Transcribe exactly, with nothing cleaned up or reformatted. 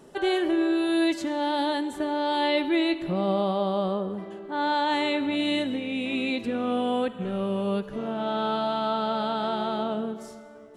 Delusions I recall, I really don't know clouds.